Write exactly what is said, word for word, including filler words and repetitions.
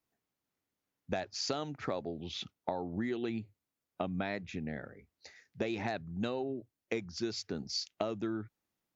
that some troubles are really imaginary. They have no existence other